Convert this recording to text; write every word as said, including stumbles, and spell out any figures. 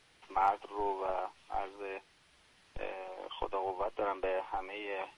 مرد رو و عرض خدا قوت دارم به همه